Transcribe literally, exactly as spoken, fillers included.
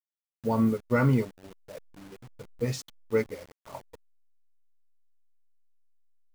won the Grammy Award that year for Best Reggae Album.